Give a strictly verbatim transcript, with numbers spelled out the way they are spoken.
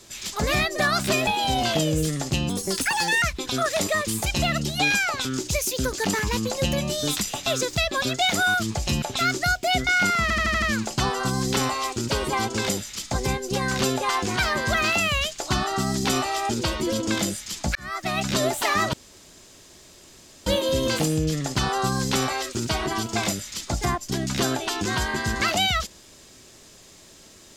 On est là-dedans, Félix! Oh là là, on rigole super bien! Je suis ton copain Lapinoutonis et je fais mon numéro! Maintenant démarre! On est des amis, on aime bien les câlins. Ah ouais! On est les Toonies, avec tout ça. Oui! On aime faire la fête, on tape dans les mains. Allez,